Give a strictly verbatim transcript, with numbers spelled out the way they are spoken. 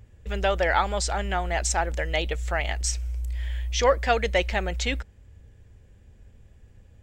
even though they're almost unknown outside of their native France. Short-coated, they come in two